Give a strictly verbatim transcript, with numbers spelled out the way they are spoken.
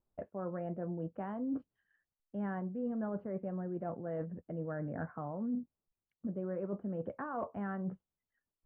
for a random weekend. And being a military family, we don't live anywhere near home, but they were able to make it out. And